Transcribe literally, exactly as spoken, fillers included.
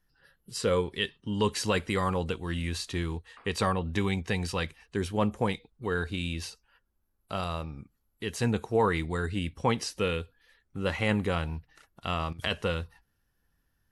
So it looks like the Arnold that we're used to. It's Arnold doing things like, there's one point where he's, um, it's in the quarry where he points the the handgun um, at the